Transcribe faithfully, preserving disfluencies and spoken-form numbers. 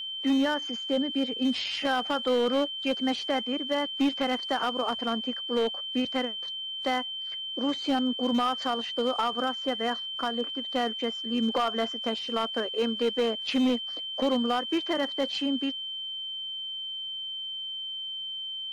dünya sistemi bir inkişafa doğru getməkdədir və bir tərəfdə Avro-Atlantik blok, bir tərəfdə Rusiyanın qurmağa çalışdığı Avrasiya və ya kollektiv təhlükəsizlik müqaviləsi təşkilatı, M D B kimi qurumlar, bir tərəfdə Çin, bir